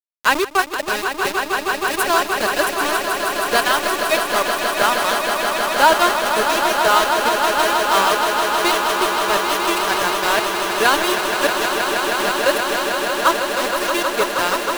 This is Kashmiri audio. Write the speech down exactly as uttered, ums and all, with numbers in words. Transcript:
Ani pagkakal, isang katas na namin kaya dapat dagang pagkikita ang pinipig patigil anakan dahil ang pagkikita